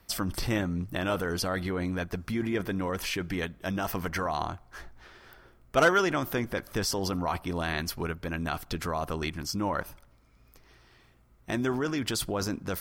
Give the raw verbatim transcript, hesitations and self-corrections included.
from Tim and others arguing that the beauty of the North should be a, enough of a draw. But I really don't think that thistles and rocky lands would have been enough to draw the legions north. And there really just wasn't the